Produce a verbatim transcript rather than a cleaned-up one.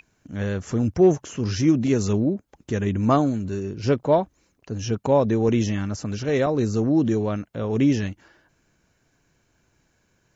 foi um povo que surgiu de Esaú, que era irmão de Jacó. Portanto, Jacó deu origem à nação de Israel, Esaú deu a, a origem